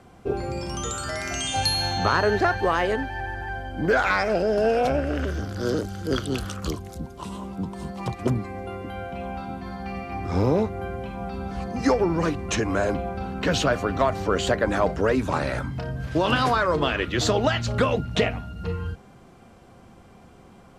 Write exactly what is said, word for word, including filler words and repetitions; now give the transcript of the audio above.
Bottoms up, lion. Huh? You're right, Tin Man. Guess I forgot for a second how brave I am. Well, now I reminded you, so let's go get him.